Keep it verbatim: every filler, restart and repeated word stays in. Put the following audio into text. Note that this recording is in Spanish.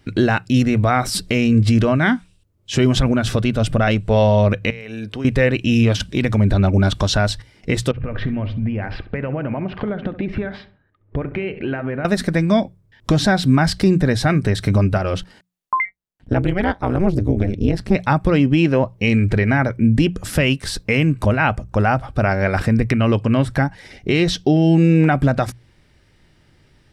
la Idibus en Girona. Subimos algunas fotitos por ahí por el Twitter y os iré comentando algunas cosas estos próximos días. Pero bueno, vamos con las noticias porque la verdad es que tengo cosas más que interesantes que contaros. La primera, hablamos de Google, y es que ha prohibido entrenar deepfakes en Colab. Colab, para la gente que no lo conozca, es una plataforma